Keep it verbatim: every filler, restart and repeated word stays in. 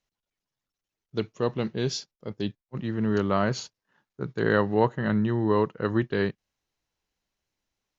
The problem is that they don't even realize that they are walking a new road every day.